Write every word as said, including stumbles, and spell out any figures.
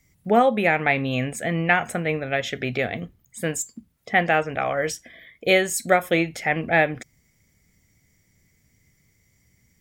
well beyond my means and not something that I should be doing, since ten thousand dollars is roughly ten, um,